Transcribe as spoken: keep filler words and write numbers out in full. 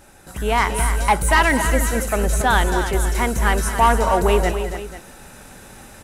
P S At Saturn's distance from the Sun, which is ten times farther away than